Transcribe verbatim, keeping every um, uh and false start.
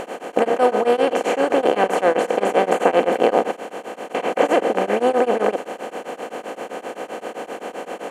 but the way to the answers is inside of you. Is it really, really